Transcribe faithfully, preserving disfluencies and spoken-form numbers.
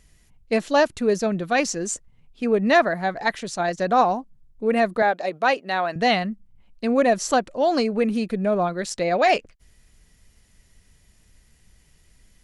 If left to his own devices, he would never have exercised at all, would have grabbed a bite now and then, and would have slept only when he could no longer stay awake.